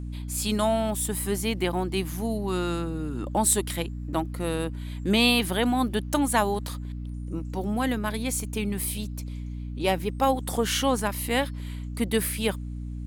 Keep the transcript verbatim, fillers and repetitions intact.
Sinon, on se faisait des rendez-vous, heu, en secret, donc heu, mais vraiment de temps à autre. Pour moi, le marié, c'était une fuite. Il y avait pas autre chose à faire que de fuir.